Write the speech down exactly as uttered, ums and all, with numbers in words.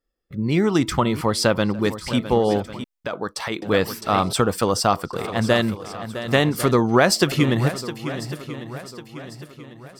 nearly twenty-four seven with people that we're tight with, um, sort of philosophically, and then, then for the rest of human history,